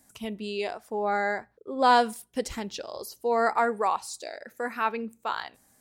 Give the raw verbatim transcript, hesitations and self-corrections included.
can be for love potentials, for our roster, for having fun.